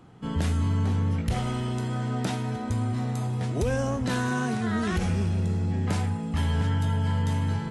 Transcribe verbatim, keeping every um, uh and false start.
Well, now you leave